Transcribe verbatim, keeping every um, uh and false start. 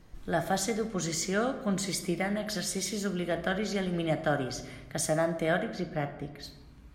La fase d'oposició consistirà en exercicis obligatoris i eliminatoris, que seran teòrics i pràctics.